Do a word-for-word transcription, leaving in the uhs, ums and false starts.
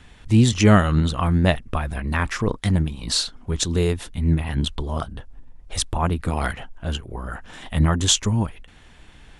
These germs are met by their natural enemies, which live in man's blood, his bodyguard, as it were, and are destroyed.